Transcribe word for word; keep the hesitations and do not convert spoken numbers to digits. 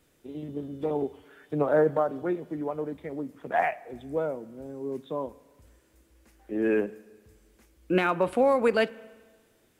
Even though, you know, everybody waiting for you, I know they can't wait for that as well, man. Real talk. Yeah. Now, before we let